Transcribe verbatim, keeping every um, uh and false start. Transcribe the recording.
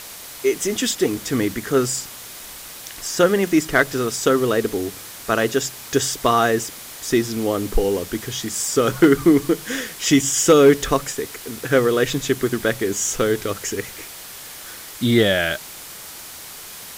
it's interesting to me because so many of these characters are so relatable, but I just despise season one Paula because she's so she's so toxic. Her relationship with Rebecca is so toxic. Yeah.